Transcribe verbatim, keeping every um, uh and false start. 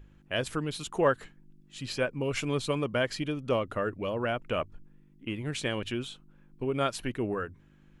As for Missus Quark, she sat motionless on the back seat of the dog cart, well wrapped up, eating her sandwiches, but would not speak a word.